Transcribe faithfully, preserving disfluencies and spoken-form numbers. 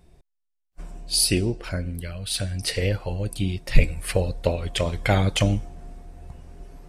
小朋友尚且可以停課待在家中